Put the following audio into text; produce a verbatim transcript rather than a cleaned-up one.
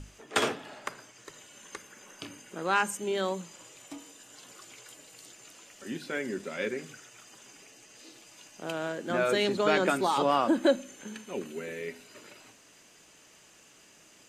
My last meal. Are you saying you're dieting? Uh, no, no, I'm saying I'm going on, on slop. slop. No way.